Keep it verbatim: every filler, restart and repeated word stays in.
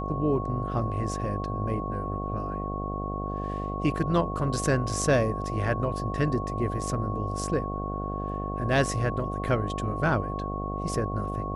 The warden hung his head and made no reply. He could not condescend to say that he had not intended to give his son-in-law the slip, and as he had not the courage to avow it, he said nothing.